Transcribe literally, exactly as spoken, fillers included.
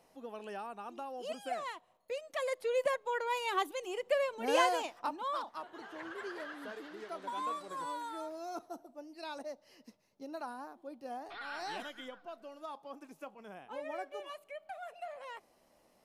ஞாபகம் வரலையா? நான் தான் உன் புருஷன். பிங்க் கலர் சுடிதார் போடுவா என் ஹஸ்பண்ட் இருக்கவே முடியாது. நோ அப்படி சொல்லுடியே. சரி நீ கொஞ்சம் கண்டென்ட் போடுங்க. ஐயோ கொஞ்ச நாள் என்னடா போயிட்ட? எனக்கு எப்ப தோணுதோ அப்ப வந்து டிஸ்டர்ப் பண்ணுவேன். உனக்கு ஸ்கிரிப்ட் வந்தே